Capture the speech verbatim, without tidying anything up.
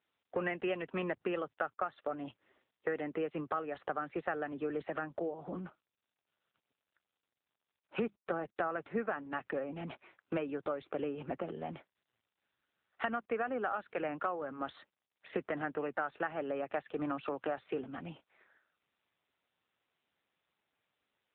kun en tiennyt minne piilottaa kasvoni, joiden tiesin paljastavan sisälläni jylisevän kuohun. Hitto, että olet hyvän näköinen, Meiju toisteli ihmetellen. Hän otti välillä askeleen kauemmas, sitten hän tuli taas lähelle ja käski minun sulkea silmäni.